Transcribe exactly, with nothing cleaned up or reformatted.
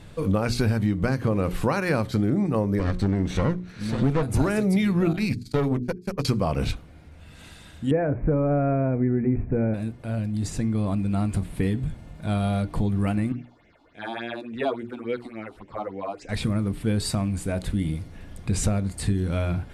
Nice to have you back on a Friday afternoon on the afternoon show with a brand new release. So tell us about it. Yeah, so uh, we released a, a new single on the ninth of February uh, called Running. And yeah, we've been working on it for quite a while. It's actually one of the first songs that we decided to uh,